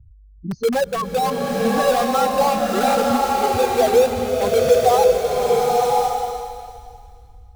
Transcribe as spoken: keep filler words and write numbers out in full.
Ils se mettent ensemble, ils disent la main droite, là, ils se mettent à l'autre, on ne peut pas.